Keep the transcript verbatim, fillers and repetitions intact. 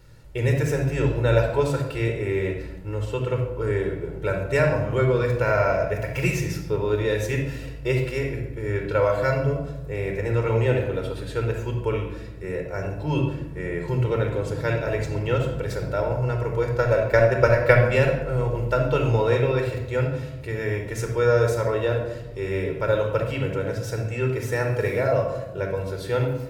En este sentido, una de las cosas que eh, nosotros eh, planteamos luego de esta, de esta crisis, se podría decir, es que eh, trabajando, eh, teniendo reuniones con la Asociación de Fútbol eh, ANCUD, eh, junto con el concejal Alex Muñoz, presentamos una propuesta al alcalde para cambiar eh, un tanto el modelo de gestión que, que se pueda desarrollar eh, para los parquímetros. En ese sentido, que sea entregado la concesión